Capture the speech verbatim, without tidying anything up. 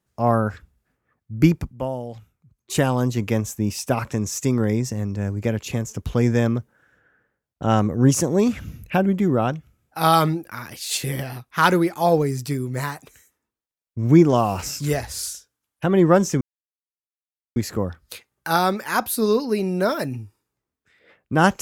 our beep ball challenge against the Stockton Stingrays, and uh, we got a chance to play them um, recently. How did we do, Rod? Um, uh, yeah. How do we always do, Matt? We lost. Yes. How many runs did we score? Um, absolutely none. Not